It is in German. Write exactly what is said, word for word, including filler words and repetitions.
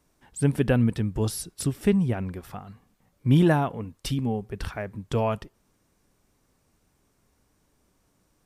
sind wir dann mit dem Bus zu Finjan gefahren. Mila und Timo betreiben dort